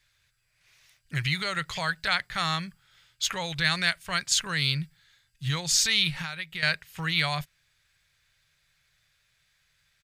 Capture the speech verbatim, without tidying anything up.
If you go to Clark dot com, scroll down that front screen, you'll see how to get free off.